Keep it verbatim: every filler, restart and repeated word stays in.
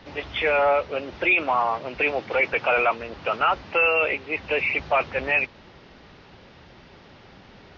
Deci, în, prima, în primul proiect pe care l-am menționat, există și parteneri